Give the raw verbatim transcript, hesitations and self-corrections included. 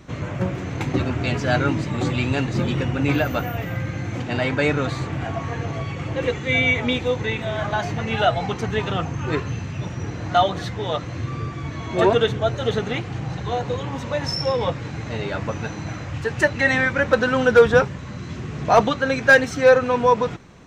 Yung kumpiyansa aron, silingan, sige kag Manila ba? Yan ay virus. Dapat kay Miko bring uh, last Manila, mambot sa Dre karon. Eh. Tawag sa ko ah. Mo to do sa Dre. Sa to mo sa virus to ba? Eh, yabag na. Chat-chat gani mi pre, padulong na daw siya. Paabot na lang kita ni Sierra no moabot.